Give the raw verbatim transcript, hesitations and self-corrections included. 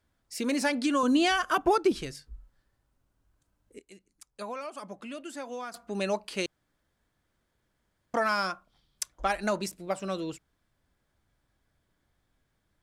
Σημαίνει σαν κοινωνία απότυχες. Εγώ λέω, αποκλείω τους εγώ, ας πούμε, οκ. Okay. Να, να πεις που πάσουν να τους